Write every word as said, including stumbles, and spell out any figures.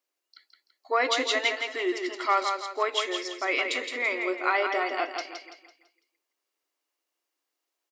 Goitrogenic foods can cause goitres by interfering with iodine uptake.